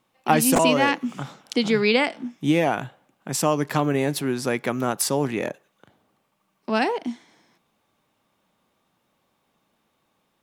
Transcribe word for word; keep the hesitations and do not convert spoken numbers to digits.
I Did you saw see it. that? Did you read it? Yeah. I saw the common answer is like, I'm not sold yet. What?